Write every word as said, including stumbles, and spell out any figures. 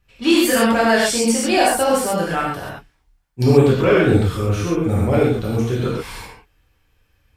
Лидером продаж в сентябре осталась Лада Гранта. Ну, это правильно, это хорошо, это нормально, потому что это